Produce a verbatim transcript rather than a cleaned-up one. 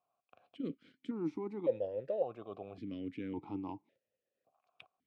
就就是说这个盲道这个东西嘛，我之前有看到，